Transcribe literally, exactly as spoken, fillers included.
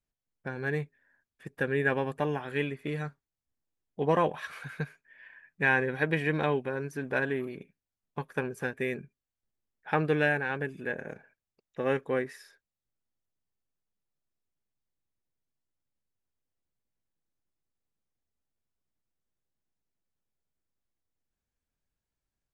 فاهماني؟ في التمرين بقى بطلع غلي فيها وبروح. يعني بحب الجيم أوي، بنزل بقالي أكتر من سنتين. الحمد لله، يعني عامل آه، تغير كويس.